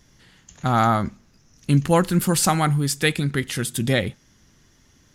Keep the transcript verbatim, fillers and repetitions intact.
uh, important for someone who is taking pictures today.